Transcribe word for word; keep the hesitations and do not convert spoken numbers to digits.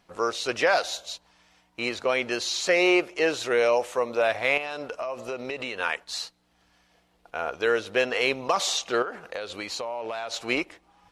verse suggests. He's going to save Israel from the hand of the Midianites. Uh, there has been a muster, as we saw last week,